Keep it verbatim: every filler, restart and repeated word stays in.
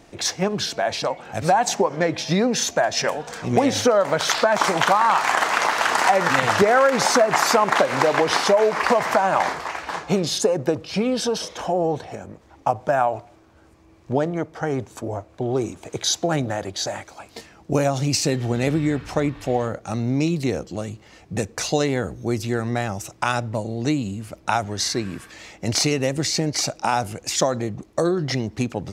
makes him special. Absolutely. That's what makes you special. Amen. We serve a special God. And Amen. Gary said something that was so profound. He said that Jesus told him about when you're prayed for, believe. Explain that exactly. Well, he said, whenever you're prayed for, immediately declare with your mouth, I believe, I receive. And said, ever since I've started urging people to